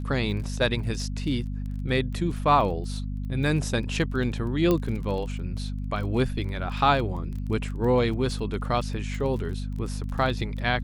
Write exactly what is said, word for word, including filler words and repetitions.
Crane, setting his teeth, made two fouls, and then sent Chipper into real convulsions by whiffing at a high one, which Roy whistled across his shoulders with surprising accuracy.